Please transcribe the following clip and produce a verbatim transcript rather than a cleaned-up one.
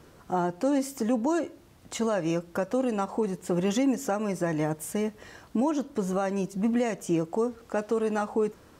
А, то есть любой человек, который находится в режиме самоизоляции, может позвонить в библиотеку, которая находится